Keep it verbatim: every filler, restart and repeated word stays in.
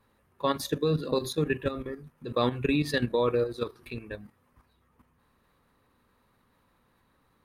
Constables also determined the boundaries and borders of the kingdom.